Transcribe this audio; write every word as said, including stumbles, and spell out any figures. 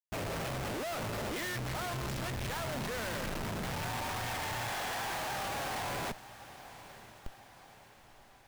Look, here comes the Challenger!